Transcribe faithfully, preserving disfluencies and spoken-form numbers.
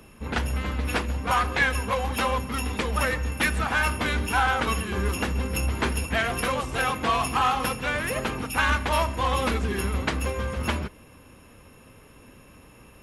Rock and roll your blues away. It's a happy time of year. Have yourself a holiday. The time for fun is here.